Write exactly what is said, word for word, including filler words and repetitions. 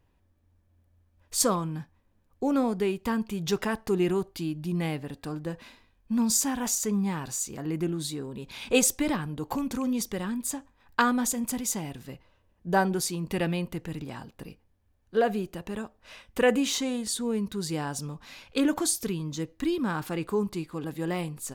Son, uno dei tanti giocattoli rotti di Nevertold, non sa rassegnarsi alle delusioni e, sperando contro ogni speranza, ama senza riserve, dandosi interamente per gli altri. La vita, però, tradisce il suo entusiasmo e lo costringe prima a fare i conti con la violenza,